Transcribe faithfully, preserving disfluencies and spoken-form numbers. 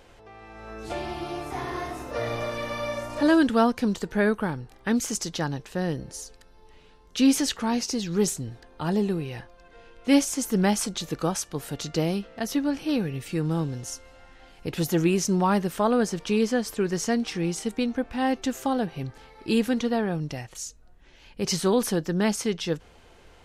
Hello and welcome to the programme. I'm Sister Janet Ferns. Jesus Christ is risen. Alleluia. This is the message of the Gospel for today, as we will hear in a few moments. It was the reason why the followers of Jesus through the centuries have been prepared to follow him, even to their own deaths. It is also the message of